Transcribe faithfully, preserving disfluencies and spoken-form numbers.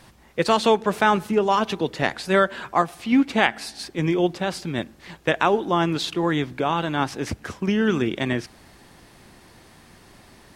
It's also a profound theological text. There are few texts in the Old Testament that outline the story of God and us as clearly and as